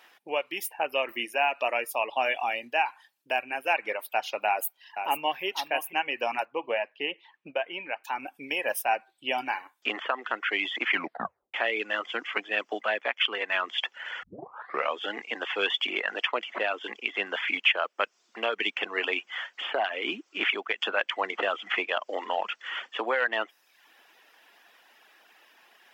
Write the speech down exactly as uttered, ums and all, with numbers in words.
و بیست هزار ویزا برای سالهای آینده در نظر گرفته شده است. اما هیچ کس نمی‌داند بگوید که به این رقم میرسد یا نه. In some countries, if you look up K announcement, for example, they've actually announced one thousand in the first year and the twenty thousand is in the future, but nobody can really say if you'll get to that twenty thousand figure or not. So we're announcing